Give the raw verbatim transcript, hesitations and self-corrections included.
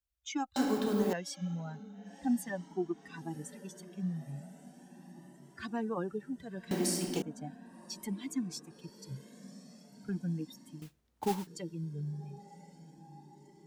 취업하고 돈을 열심히 모아 탐스런 고급 가발을 사기 시작했는데 가발로 얼굴 흉터를 가릴 수 있게 되자 짙은 화장을 시작했죠. 붉은 립스틱, 고혹적인 눈매.